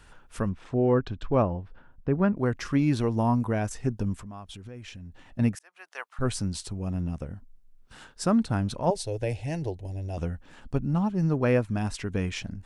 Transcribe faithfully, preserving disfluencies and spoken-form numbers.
From four to twelve, they went where trees or long grass hid them from observation, and exhibited their persons to one another. Sometimes also they handled one another, but not in the way of masturbation.